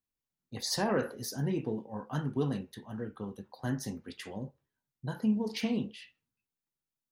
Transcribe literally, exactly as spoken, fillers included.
If Saryth is unable or unwilling to undergo the cleansing ritual, nothing will change.